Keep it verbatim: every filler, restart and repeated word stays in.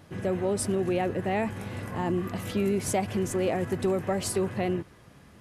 There was no way out of there. Um, a few seconds later, the door burst open.